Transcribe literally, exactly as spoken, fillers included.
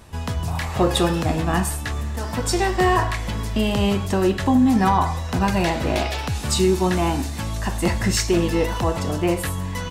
包丁になります。こちらが、えー、といっぽんめの我が家でじゅうごねん活躍している包丁です。